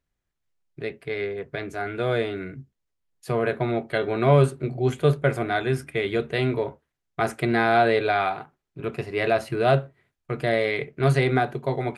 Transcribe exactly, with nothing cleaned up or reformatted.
de que pensando en sobre como que algunos gustos personales que yo tengo, más que nada de la de lo que sería la ciudad, porque no sé, me ha tocado como